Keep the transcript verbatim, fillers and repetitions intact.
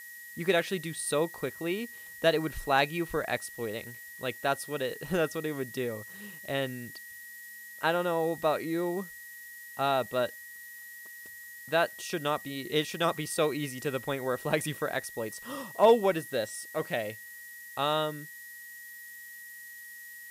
you could actually do so quickly that it would flag you for exploiting. Like, that's what it that's what it would do. And I don't know about you, uh, but that should not be, it should not be so easy to the point where it flags you for exploits. Oh, what is this? Okay. Um,